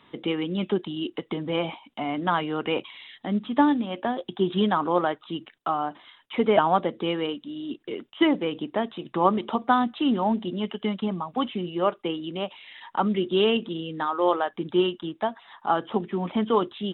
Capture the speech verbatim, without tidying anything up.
dewe ni to di tembe na yore anjida ne ta geji na lo la ji chode rawa de dewe gi zebe gi ta ji do mi top ta ji yong gi ni to den ke ma bu ji yor de ine amrige gi na lo la tin de gi ta chok jung sen zo ji